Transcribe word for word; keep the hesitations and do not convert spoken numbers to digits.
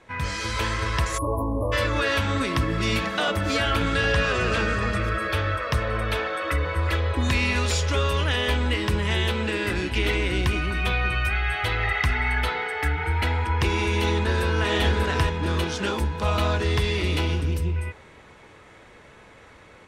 When we meet up yonder, we'll stroll hand in hand again, in a land that knows no parting.